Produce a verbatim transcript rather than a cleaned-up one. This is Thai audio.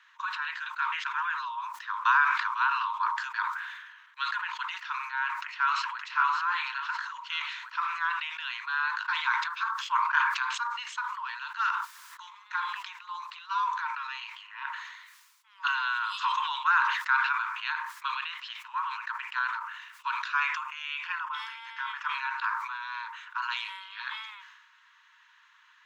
เข้าใจคือด้วยความที่สภาพแวดล้อมแถวบ้านแถวบ้านเราอะคือแบบมันก็เป็นคนที่ทำงานเป็นชาวสวนชาวไร่แล้วก็คือโอเคทำงานเหนื่อยมาก็อยากจะพักผ่อนอาจจะสักนิดสักหน่อยแล้วก็กงกันกินลงกินเหล้ากันอะไรอย่างเงี้ยเออเขาก็มองว่าการทำแบบนี้มันไม่ได้ผิดเพราะว่ามันก็เป็นการแบบผ่อนคลายตัวเองให้ระวังตัวเองในการไปทำงานหนักมาอะไรอย่างเงี้ย